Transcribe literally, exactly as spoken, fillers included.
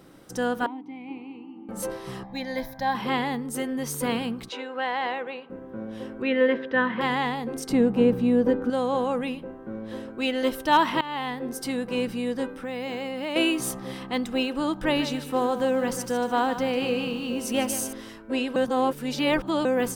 of our days. We lift our hands in the sanctuary. We lift our hands to give you the glory. We lift our hands to give you the praise. And we will praise you for the rest of our days. Yes, we will offer you for the rest